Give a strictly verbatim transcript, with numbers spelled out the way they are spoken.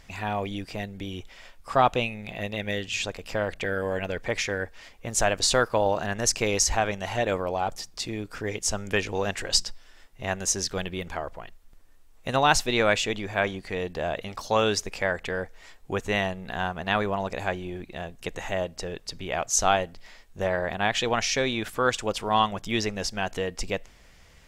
how you can be cropping an image like a character or another picture inside of a circle, and in this case having the head overlapped to create some visual interest. And this is going to be in PowerPoint. In the last video I showed you how you could uh, enclose the character within, um, and now we want to look at how you uh, get the head to, to be outside there. And I actually want to show you first what's wrong with using this method to get